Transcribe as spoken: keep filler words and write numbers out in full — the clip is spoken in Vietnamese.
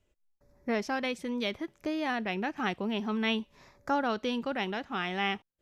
Rồi sau đây xin giải thích cái đoạn đối thoại của ngày hôm nay. Câu đầu tiên của đoạn đối thoại là